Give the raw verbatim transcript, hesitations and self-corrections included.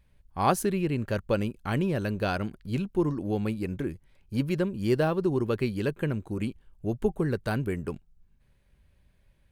ஆசிரியரின் கற்பனை அணி அலங்காரம் இல்பொருள் உவமை என்று இவ்விதம் ஏதாவது ஒரு வகை இலக்கணம் கூறி ஒப்புக் கொள்ளத்தான் வேண்டும்.